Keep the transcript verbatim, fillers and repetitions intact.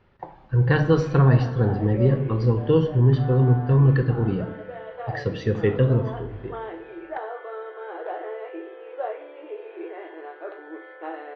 En cas dels treballs transmèdia, els autors només poden optar a una categoria, excepció feta de la fotografia.